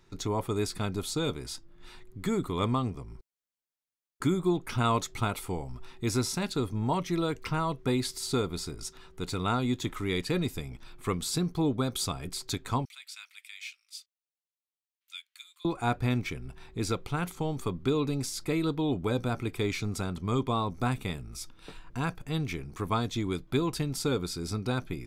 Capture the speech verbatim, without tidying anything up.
to offer this kind of service, Google among them. Google Cloud Platform is a set of modular cloud-based services that allow you to create anything from simple websites to complex applications. The Google App Engine is a platform for building scalable web applications and mobile backends. App Engine provides you with built-in services and A P Is.